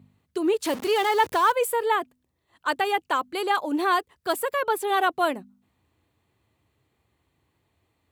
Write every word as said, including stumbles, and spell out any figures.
तुम्ही छत्री आणायला का विसरलात? आता या तापलेल्या उन्हात कसं काय बसणार आपण?